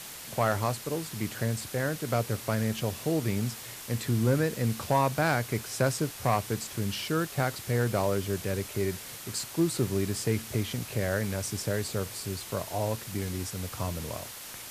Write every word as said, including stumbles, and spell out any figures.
require hospitals to be transparent about their financial holdings and to limit and claw back excessive profits to ensure taxpayer dollars are dedicated exclusively to safe patient care and necessary services for all communities in the Commonwealth.